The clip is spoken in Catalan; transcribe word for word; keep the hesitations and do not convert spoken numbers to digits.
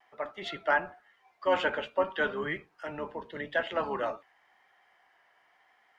participant, cosa que es pot traduir en oportunitats laborals.